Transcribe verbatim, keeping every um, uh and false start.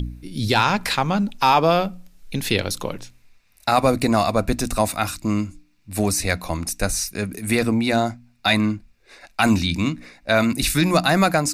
Ja, kann man, aber in faires Gold. Aber genau, aber bitte drauf achten, wo es herkommt. Das äh, wäre mir ein Anliegen. Ähm, ich will nur einmal ganz